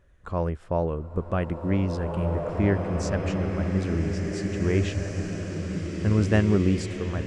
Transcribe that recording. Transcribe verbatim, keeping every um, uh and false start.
Melancholy followed, but by degrees I gained a clear conception of my miseries and situation, and was then released from my